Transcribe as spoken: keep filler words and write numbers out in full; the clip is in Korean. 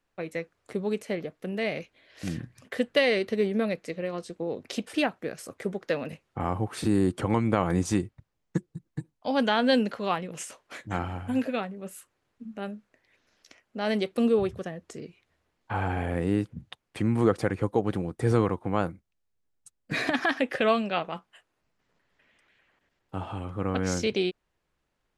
이제 교복이 제일 예쁜데 음. 그때 되게 유명했지. 그래가지고 기피 학교였어. 교복 때문에. 아, 혹시 경험담 아니지? 어, 나는 그거 안 입었어. 난 아, 그거 안 입었어. 난 나는 예쁜 교복 입고 다녔지. 아, 이 빈부격차를 겪어보지 못해서 그렇구만. 그런가 봐. 아하, 그러면, 확실히.